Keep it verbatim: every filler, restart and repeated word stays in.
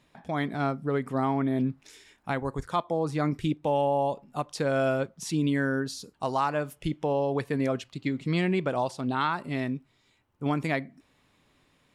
point uh, really grown, and I work with couples, young people, up to seniors, a lot of people within the L G B T Q community, but also not. And the one thing I